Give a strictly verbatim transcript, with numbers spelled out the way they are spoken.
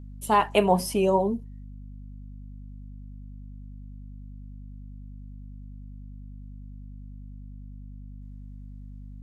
esa emoción.